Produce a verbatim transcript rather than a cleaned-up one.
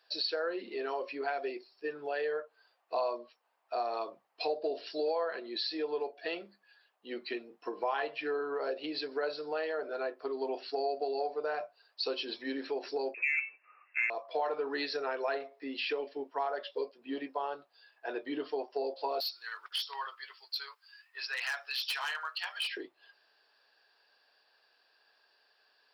necessary. You know, if you have a thin layer of uh, pulpal floor and you see a little pink, you can provide your adhesive resin layer, and then I put a little flowable over that, such as Beautiful Flow. Uh, part of the reason I like the Shofu products, both the Beauty Bond and the Beautiful Flow Plus, and their Restorative Beautiful two, is they have this gymer chemistry.